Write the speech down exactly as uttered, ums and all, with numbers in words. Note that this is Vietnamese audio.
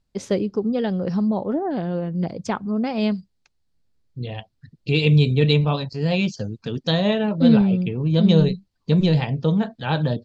nghệ sĩ cũng như là người hâm mộ rất là nể trọng luôn đó em. Dạ, kiểu em nhìn vô Đen Vâu em sẽ thấy cái sự tử tế đó, với lại Ừ, kiểu giống như ừ, giống như Hạng Tuấn á, đó đời